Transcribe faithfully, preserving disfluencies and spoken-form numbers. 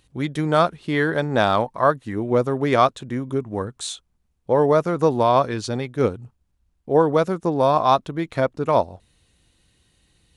We do not here and now argue whether we ought to do good works, or whether the law is any good, or whether the law ought to be kept at all.